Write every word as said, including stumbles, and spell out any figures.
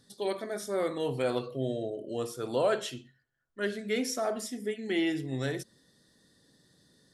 coloca nessa novela com o Ancelotti, mas ninguém sabe se vem mesmo, né?